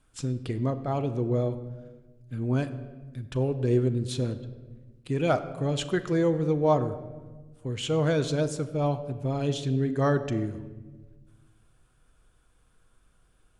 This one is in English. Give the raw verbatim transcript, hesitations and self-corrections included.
Son came up out of the well and went and told David and said, "Get up, cross quickly over the water, for so has Ahithophel advised in regard to you."